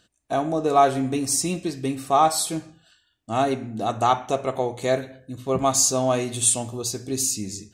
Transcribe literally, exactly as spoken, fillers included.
É uma modelagem bem simples, bem fácil, né, e adapta para qualquer informação aí de som que você precise.